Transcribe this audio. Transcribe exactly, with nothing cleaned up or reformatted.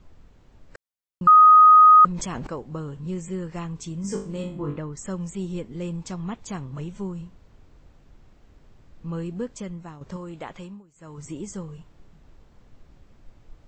Tâm trạng cậu bờ như dưa gang chín rụng nên buổi đầu sông Di hiện lên trong mắt chẳng mấy vui. Mới bước chân vào thôi đã thấy mùi dầu dĩ rồi.